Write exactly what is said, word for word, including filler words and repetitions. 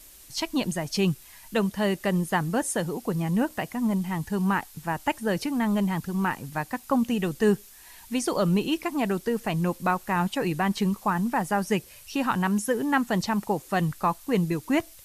trách nhiệm giải trình, đồng thời cần giảm bớt sở hữu của nhà nước tại các ngân hàng thương mại và tách rời chức năng ngân hàng thương mại và các công ty đầu tư. Ví dụ ở Mỹ, các nhà đầu tư phải nộp báo cáo cho Ủy ban Chứng khoán và Giao dịch khi họ nắm giữ năm phần trăm cổ phần có quyền biểu quyết.